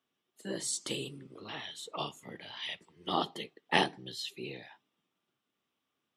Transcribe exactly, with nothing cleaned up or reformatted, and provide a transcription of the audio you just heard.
The stained glass offered a hypnotic atmosphere.